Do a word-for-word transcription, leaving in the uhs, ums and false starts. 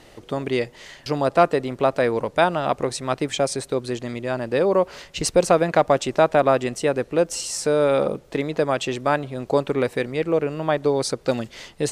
octombrie jumătate din plata europeană, aproximativ șase sute optzeci de milioane de euro și sper să avem capacitatea la agenția de plăți să trimitem acești bani în conturile fermierilor în numai două săptămâni. Este